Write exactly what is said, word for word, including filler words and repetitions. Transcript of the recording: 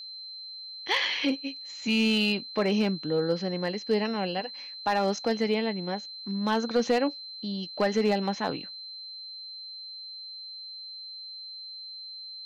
Si, por ejemplo, los animales pudieran hablar, para vos, ¿cuál sería el animal más grosero y cuál sería el más sabio?